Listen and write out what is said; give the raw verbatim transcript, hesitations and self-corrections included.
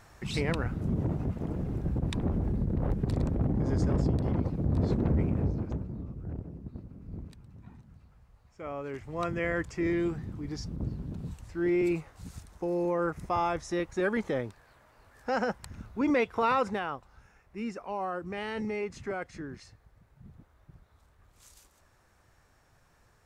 The camera. Is this L C D screen? Is just so there's one there, two, we just three, four, five, six, everything. We make clouds now. These are man-made structures.